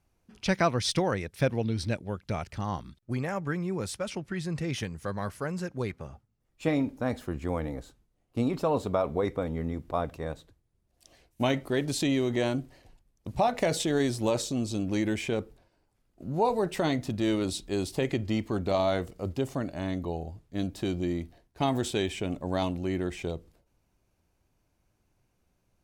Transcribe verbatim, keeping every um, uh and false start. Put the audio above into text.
Check out our story at federal news network dot com. We now bring you a special presentation from our friends at W E P A. Shane, thanks for joining us. Can you tell us about W E P A and your new podcast? Mike, great to see you again. The podcast series, Lessons in Leadership, what we're trying to do is, is take a deeper dive, a different angle into the conversation around leadership.